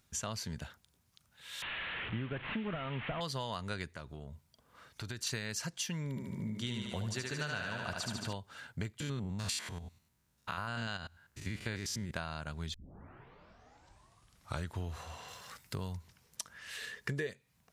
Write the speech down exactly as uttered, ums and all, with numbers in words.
싸웠습니다. 이유가 친구랑 싸워서 안 가겠다고. 도대체 사춘기 언제 끝나나요? 아침부터 맥주 못 마시고. 아, 이렇게 하겠습니다. 라고 해줘. 아이고, 또. 근데